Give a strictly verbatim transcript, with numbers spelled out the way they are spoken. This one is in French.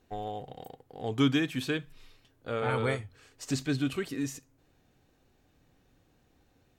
en, en deux D, tu sais. Euh, ah ouais. Cette espèce de truc.